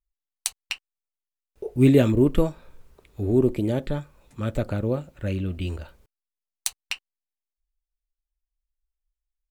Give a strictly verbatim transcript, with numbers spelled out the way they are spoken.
William Ruto, Uhuru Kenyatta, Martha Karua, Raila Odinga.